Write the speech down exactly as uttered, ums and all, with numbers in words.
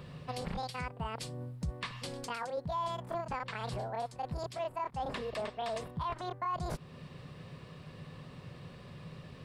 anything on them. Now we get into the microwave, the keepers of the heater rays. Everybody